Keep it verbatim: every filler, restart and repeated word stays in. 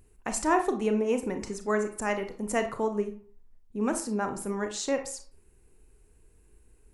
I stifled the amazement his words excited and said coldly, "You must have met with some rich ships."